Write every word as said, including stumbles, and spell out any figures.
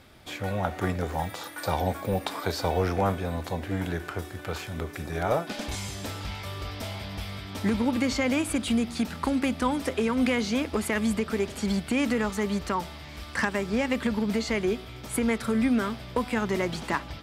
Un peu innovante. Ça rencontre et ça rejoint bien entendu les préoccupations d'Opidea. Le groupe des Chalets, c'est une équipe compétente et engagée au service des collectivités et de leurs habitants. Travailler avec le groupe des Chalets, c'est mettre l'humain au cœur de l'habitat.